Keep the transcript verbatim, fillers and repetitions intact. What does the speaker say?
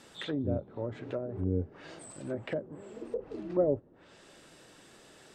cleaned out twice a day, yeah. And they kept well